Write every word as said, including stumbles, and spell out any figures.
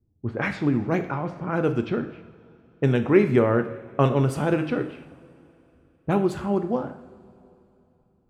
was actually right outside of the church, in the graveyard on, on the side of the church. That was how it was.